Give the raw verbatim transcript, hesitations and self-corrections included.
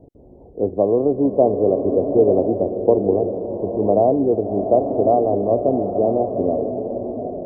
Els valors resultants de l'aplicació de la dita fórmula se sumaran i el resultat serà la nota mitjana final.